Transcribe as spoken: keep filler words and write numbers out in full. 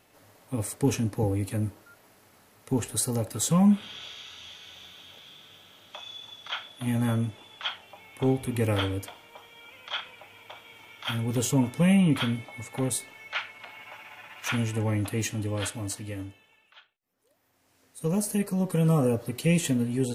of push and pull. You can push to select a song and then pull to get out of it. And with the song playing, you can of course change the orientation of the device once again. So let's take a look at another application that uses